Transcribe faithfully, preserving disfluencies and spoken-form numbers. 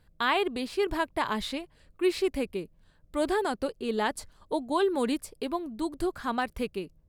আয়ের বেশিরভাগটা আসে কৃষি থেকে, প্রধানত এলাচ ও গোলমরিচ এবং দুগ্ধ খামার থেকে।